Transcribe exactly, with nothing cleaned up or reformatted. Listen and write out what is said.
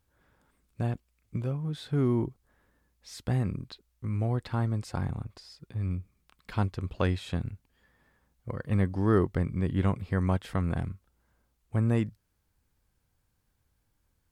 that those who spend more time in silence, in contemplation, or in a group and that you don't hear much from them, when they